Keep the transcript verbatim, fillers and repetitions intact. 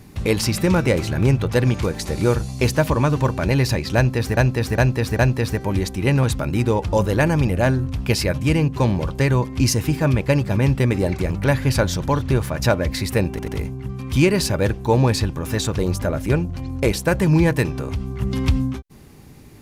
El sistema de aislamiento térmico exterior está formado por paneles aislantes de antes de antes de antes de poliestireno expandido o de lana mineral que se adhieren con mortero y se fijan mecánicamente mediante anclajes al soporte o fachada existente. ¿Quieres saber cómo es el proceso de instalación? Estate muy atento.